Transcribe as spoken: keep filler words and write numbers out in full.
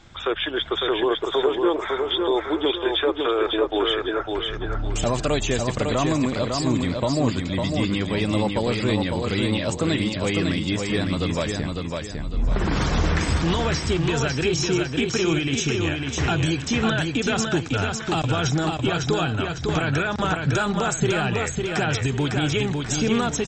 Сообщили, что все, город освобожден, что будем встречаться на площади, на площади. А во второй части а во второй программы части мы обсудим, поможет ли введение военного положения в Украине остановить военные действия на Донбассе. Новости без агрессии и преувеличения. Объективно и доступно. О важном и актуальном. Программа «Донбасс Реалии». Каждый будний день в семнадцать